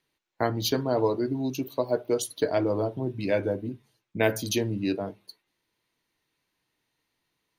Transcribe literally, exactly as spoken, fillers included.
همیشه مواردی وجود خواهد داشت که علیرغم بیادبی نتیجه می گیرند.